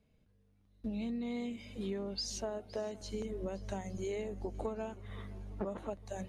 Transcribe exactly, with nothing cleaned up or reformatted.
mwene yosadaki batangiye gukora bafatanije